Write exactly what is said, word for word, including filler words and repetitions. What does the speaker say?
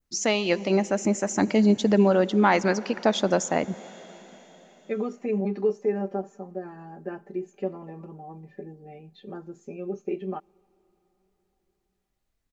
sei, eu tenho essa sensação que a gente demorou demais, mas o que que tu achou da série? Eu gostei muito, gostei da atuação da, da atriz, que eu não lembro o nome, infelizmente, mas assim, eu gostei demais.